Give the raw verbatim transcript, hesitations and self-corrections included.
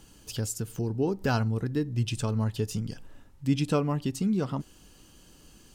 پادکست فوربو در مورد دیجیتال مارکتینگ. دیجیتال مارکتینگ یا هم